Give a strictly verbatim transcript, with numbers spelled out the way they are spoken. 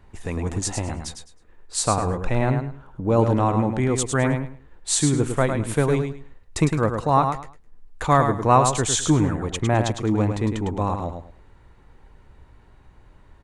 anything with his hands. Solder a pan, weld an automobile spring, soothe a frightened filly, tinker a clock, carve a Gloucester schooner which magically went into a bottle.